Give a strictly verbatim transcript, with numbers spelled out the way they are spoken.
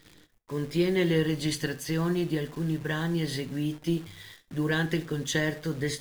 Contiene le registrazioni di alcuni brani eseguiti durante il concerto The